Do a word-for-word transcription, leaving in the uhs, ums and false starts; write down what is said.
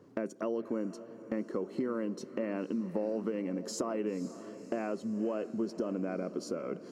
as eloquent and coherent and involving and exciting as what was done in that episode.